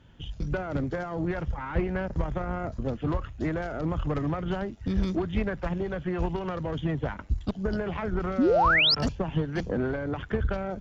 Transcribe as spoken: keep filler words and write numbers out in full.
الدار نتاعو ويرفع عينه تبعثها في الوقت الى المخبر المرجعي وتجينا التحليله في غضون أربعة وعشرين ساعه. بالنسبه للحجر الصحي الحقيقه